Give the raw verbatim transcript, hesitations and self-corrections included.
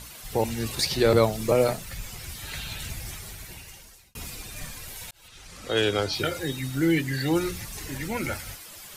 pour emmener tout ce qu'il y avait en bas là. Ouais, là, c'est... Ah, et du bleu et du jaune, et du monde là.